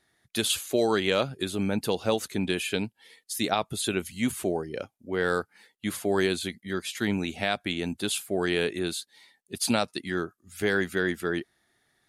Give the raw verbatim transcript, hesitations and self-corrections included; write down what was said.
dysphoria is a mental health condition. It's the opposite of euphoria, where euphoria is you're extremely happy, and dysphoria is it's not that you're very, very, very